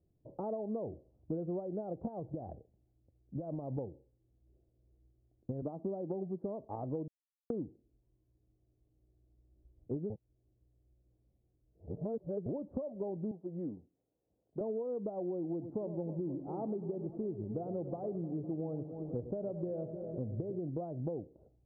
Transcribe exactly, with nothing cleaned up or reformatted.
I don't know. But as of right now, the couch got it. Got my vote. And if I feel like voting for Trump, I'll go too. Is it? What Trump gonna do for you? Don't worry about what, what Trump gonna do. I'll make that decision. But I know Biden is the one that sat up there and begging black votes.